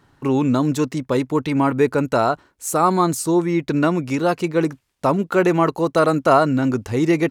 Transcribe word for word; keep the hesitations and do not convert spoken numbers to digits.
ಅವ್ರು ನಮ್ ಜೊತಿ ಪೈಪೋಟಿ ಮಾಡ್ಬೇಕಂತ ಸಾಮಾನ್ ಸೋವಿ ಇಟ್ ನಮ್ ಗಿರಾಕಿಗಳಿಗ್ ತಮ್ ಕಡೆ ಮಾಡ್ಕೋತಾರಂತ ನಂಗ್ ಧೈರ್ಯಗೆಟ್ಟ.